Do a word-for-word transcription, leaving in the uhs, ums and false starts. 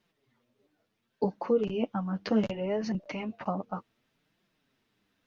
ukuriye amatorero ya Zion Temple